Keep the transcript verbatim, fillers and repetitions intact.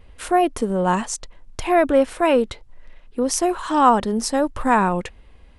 afraid to the last, terribly afraid. You were so hard and so proud.